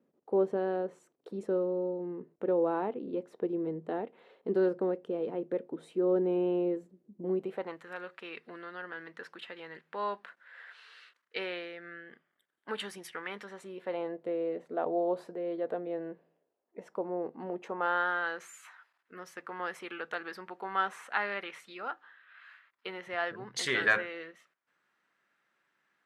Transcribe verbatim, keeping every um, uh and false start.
cosas quiso probar y experimentar. Entonces como que hay, hay percusiones muy diferentes a lo que uno normalmente escucharía en el pop. Eh, muchos instrumentos así diferentes. La voz de ella también es como mucho más, no sé cómo decirlo, tal vez un poco más agresiva en ese álbum. Sí, entonces...